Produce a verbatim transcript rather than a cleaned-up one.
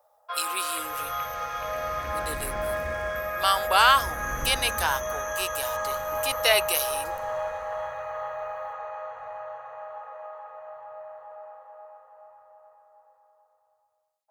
erighị nri udele kwuru. Ma mgbe ahụ gịnị ka akụ gị ga-adị? Nkịta egeghị